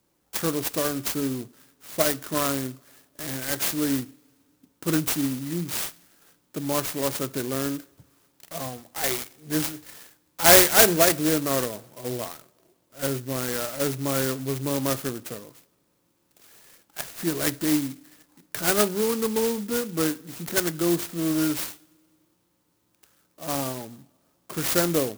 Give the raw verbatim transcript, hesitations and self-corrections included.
Turtle starting to fight crime and actually put into use the martial arts that they learned. Um, I this I I like Leonardo a lot as my uh, as my was one of my favorite turtles. I feel like they kind of ruined him a little bit, but he kind of goes through this um, crescendo